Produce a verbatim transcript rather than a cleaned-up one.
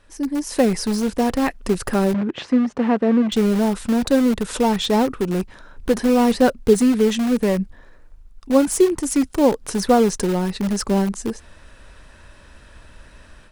and his face was of that active kind which seems to have energy enough not only to flash outwardly, but to light up busy vision within. One seemed to see thoughts as well as delight in his glances.